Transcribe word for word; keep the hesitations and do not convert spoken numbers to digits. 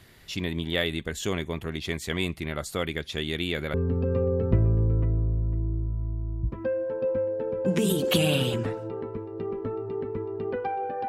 Decine di migliaia di persone contro i licenziamenti nella storica acciaieria della... Big Game.